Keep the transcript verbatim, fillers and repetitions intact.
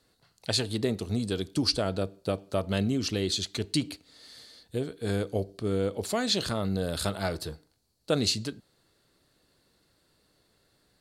Hij zegt, je denkt toch niet dat ik toesta dat, dat, dat mijn nieuwslezers kritiek uh, op, uh, op Pfizer gaan, uh, gaan uiten? Dan is hij... De...